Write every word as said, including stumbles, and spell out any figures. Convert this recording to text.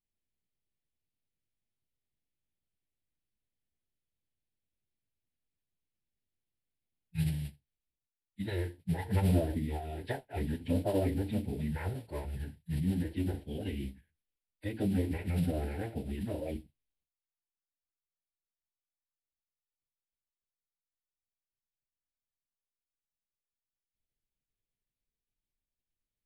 Ừm, ý là một năm rồi thì, ờ, chắc thì chỗ tôi nó chưa phổ biến lắm, còn hình như là trên thành phố thì cái công nghệ mạng năm G là rất phổ biến rồi.